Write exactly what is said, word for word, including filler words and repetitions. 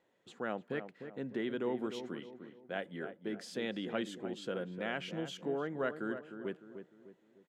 round pick, and David Overstreet. That year, Big Sandy High School set a national scoring record with